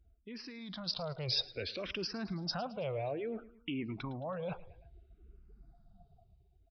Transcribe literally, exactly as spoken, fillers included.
You see, Trust Talkers, Destructive sentiments have their value, even to a warrior.